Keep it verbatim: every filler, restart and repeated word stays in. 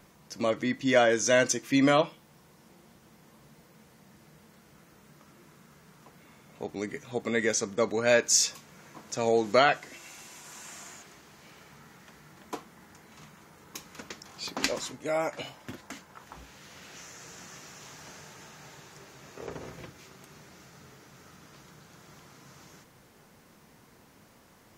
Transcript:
To my V P I Azantic female. Hopefully, hoping to get some double heads to hold back. Let's see what else we got.